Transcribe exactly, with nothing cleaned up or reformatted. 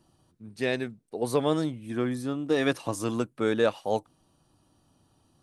Yani o zamanın Eurovision'da evet hazırlık böyle halk